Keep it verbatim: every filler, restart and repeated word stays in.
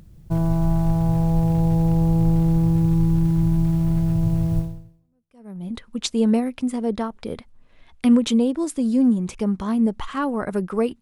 Government which the Americans have adopted, and which enables the Union to combine the power of a great